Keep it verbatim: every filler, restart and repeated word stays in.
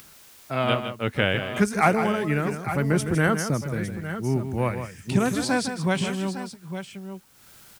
Um, okay. Because I don't want to, you know, if I mispronounce something. Oh boy. Can I just ask a question real quick?